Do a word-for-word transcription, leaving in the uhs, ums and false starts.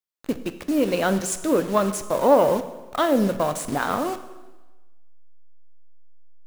It be clearly understood once for all, I'm the boss now.